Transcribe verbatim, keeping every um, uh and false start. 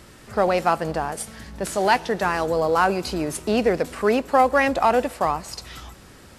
microwave oven does. The selector dial will allow you to use either the pre-programmed auto defrost